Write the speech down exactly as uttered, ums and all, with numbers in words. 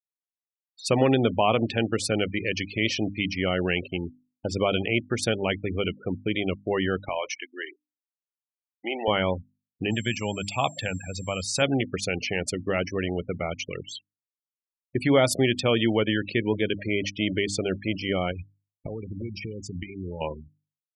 Someone in the bottom ten percent of the education P G I ranking has about an eight percent likelihood of completing a four-year college degree. Meanwhile, an individual in the top tenth has about a seventy percent chance of graduating with a bachelor's. If you asked me to tell you whether your kid will get a P H D based on their P G I, I would have a good chance of being wrong.